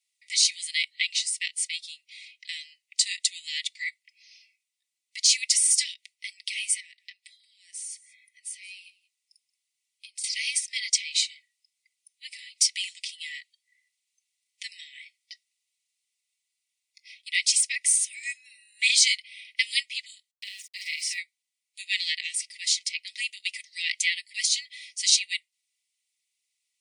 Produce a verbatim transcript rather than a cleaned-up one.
that she wasn't anxious about speaking um, to, to a large group. But she would just stop and gaze out and pause and say, in today's meditation, we're going to be looking at the mind. You know, she spoke so measured, and when people asked, okay, so we weren't allowed to ask a question technically, but we could write down a question, so she would